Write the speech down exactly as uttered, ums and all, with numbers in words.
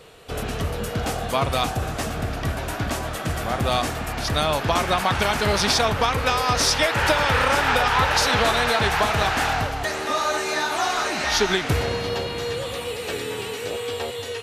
Barda. Barda. Snel. Barda maakt ruimte voor zichzelf. Barda. Schitterende actie van Engalip Barda. Subliem.